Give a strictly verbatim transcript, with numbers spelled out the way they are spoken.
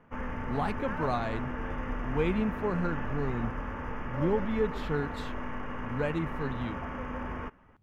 like a bride waiting for her groom, will be a church ready for you.